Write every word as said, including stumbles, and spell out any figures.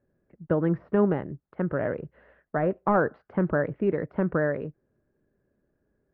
Building snowmen, temporary, right? Art, temporary. Theater, temporary.